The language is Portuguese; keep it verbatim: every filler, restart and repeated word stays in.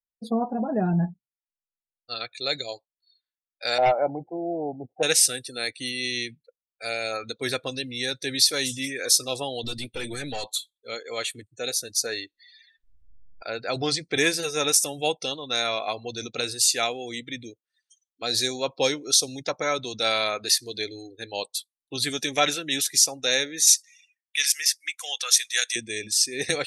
pessoal a trabalhar, né? Ah, que legal. É, é muito, muito interessante, né, que é, depois da pandemia teve isso aí, de, essa nova onda de emprego remoto. Eu, eu acho muito interessante isso aí. Algumas empresas, elas estão voltando, né, ao modelo presencial ou híbrido, mas eu apoio, eu sou muito apoiador da, desse modelo remoto. Inclusive, eu tenho vários amigos que são devs, e eles me, me contam, assim, o dia a dia deles. Eu acho